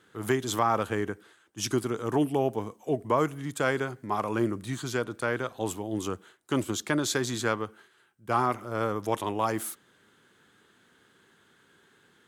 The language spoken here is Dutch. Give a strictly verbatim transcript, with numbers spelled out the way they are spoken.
wetenswaardigheden. Dus je kunt er rondlopen, ook buiten die tijden, maar alleen op die gezette tijden. Als we onze kunstmenskennissessies hebben, daar uh, wordt dan live